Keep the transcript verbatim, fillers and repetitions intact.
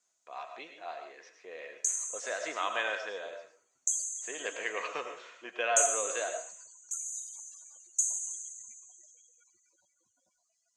Papi, ay, es que... O sea, sí, más o menos ese era eso. Sí, le pegó. Literal, bro, o sea...